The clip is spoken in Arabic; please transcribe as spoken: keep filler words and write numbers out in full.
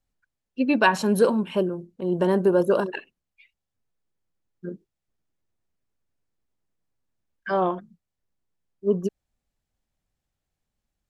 دي بيبقى عشان ذوقهم حلو، البنات بيبقى ذوقها. اه. ودي